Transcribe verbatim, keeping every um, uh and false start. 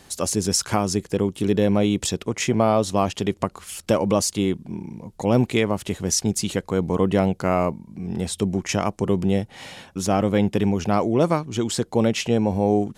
asi ze zkázy, kterou ti lidé mají před očima, zvlášť tedy pak v té oblasti kolem Kyjeva, v těch vesnicích, jako je Boroďanka, město Buča a podobně. Zároveň tedy možná úleva, že už se konečně mohou